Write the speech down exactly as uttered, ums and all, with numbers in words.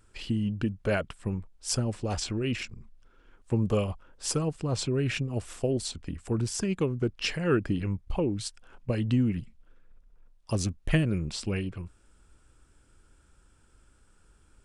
he did that from self-laceration, from the self-laceration of falsity for the sake of the charity imposed by duty, as a penance laden.